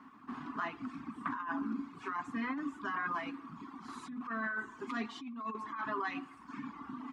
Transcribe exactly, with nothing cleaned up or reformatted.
like um, dresses that are like super, it's like she knows how to like